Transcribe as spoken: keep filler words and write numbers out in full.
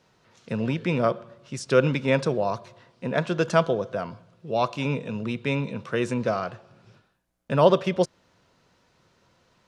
And leaping up, he stood and began to walk, and entered the temple with them, walking and leaping and praising God. And all the people